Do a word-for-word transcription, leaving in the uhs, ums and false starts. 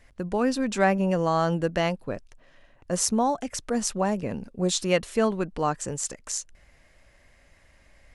The boys were dragging along the banquet a small express wagon which they had filled with blocks and sticks.